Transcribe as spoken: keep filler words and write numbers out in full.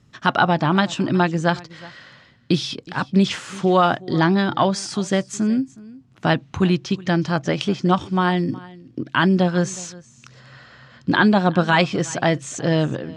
Habe aber damals schon immer gesagt, ich habe nicht vor, lange auszusetzen, weil Politik dann tatsächlich nochmal ein anderes, ein anderer Bereich ist als äh,